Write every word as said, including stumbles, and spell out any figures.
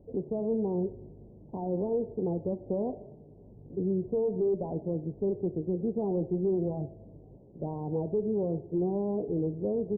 the seven months, I went to my doctor. He told me that it was the same case again. This one was even worse. That my baby was more in a very good